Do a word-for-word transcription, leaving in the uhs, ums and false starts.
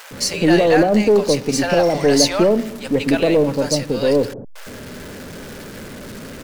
seguir adelante, concientizar a la población y explicar la importancia de todo esto.